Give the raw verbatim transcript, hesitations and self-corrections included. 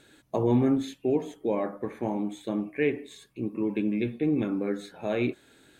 A women's sports squad performs some tricks, including lifting members high